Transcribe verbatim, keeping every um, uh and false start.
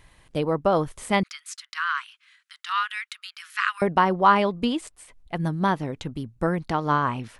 They were both sentenced to die, the daughter to be devoured by wild beasts, and the mother to be burnt alive.